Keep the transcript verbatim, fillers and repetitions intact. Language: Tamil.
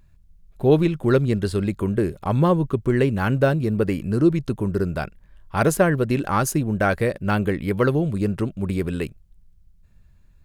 கோவில் குளம் என்று சொல்லிக்கொண்டு அம்மாவுக்குப் பிள்ளை நான்தான் என்பதை நிரூபித்துக் கொண்டிருந்தான். அரசாள்வதில் ஆசை உண்டாக நாங்கள் எவ்வளவோ முயன்றும் முடியவில்லை.